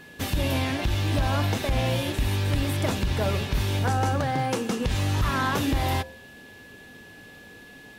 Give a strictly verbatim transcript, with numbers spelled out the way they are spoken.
In your face, please don't go away. I'm